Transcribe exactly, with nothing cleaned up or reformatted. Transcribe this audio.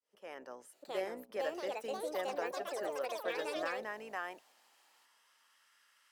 Candles. Then get a fifteen stem bunch of tulips for just nine ninety-nine.